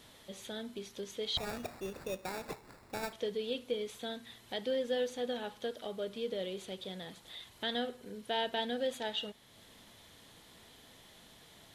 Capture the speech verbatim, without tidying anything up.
دهستان، بیست و سه شانس، دویست و ده و هفتاد و یک دهستان و دو هزار و صد و هفتاد آبادی دارای سکنه است. بنا و بنا به سرشماری